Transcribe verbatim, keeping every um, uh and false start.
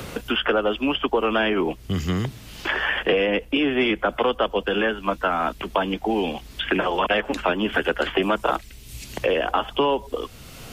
τους κραδασμούς του κοροναϊού. Mm-hmm. Ε, ήδη τα πρώτα αποτελέσματα του πανικού στην αγορά έχουν φανεί στα καταστήματα. Ε, αυτό